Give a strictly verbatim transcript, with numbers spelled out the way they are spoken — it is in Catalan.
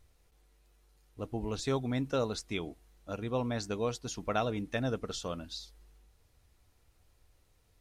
La població augmenta a l'estiu, arriba el mes d'agost a superar la vintena de persones.